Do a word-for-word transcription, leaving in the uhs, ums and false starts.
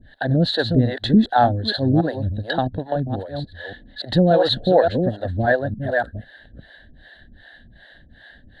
I must have been two hours hallooing at the top of my voice, until I was hoarse from the violent laughter.